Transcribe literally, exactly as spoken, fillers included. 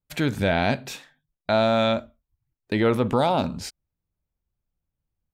After that, uh, they go to the bronze.